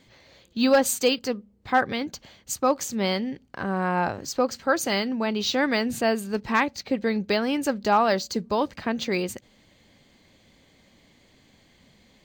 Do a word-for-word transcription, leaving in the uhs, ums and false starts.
U S State Department spokesman, uh, spokesperson Wendy Sherman says the pact could bring billions of dollars to both countries.